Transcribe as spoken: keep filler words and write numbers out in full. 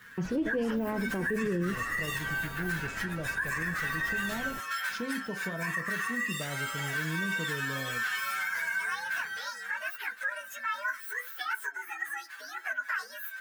Distribuendo sulla scadenza decennale centoquarantatré punti base con il rendimento del